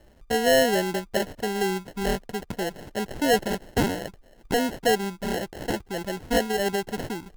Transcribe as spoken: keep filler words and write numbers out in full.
The whirlwind of dust and leaves nursed his purse, and Stuart asked the bird, then studied the excitement and fled over to sea.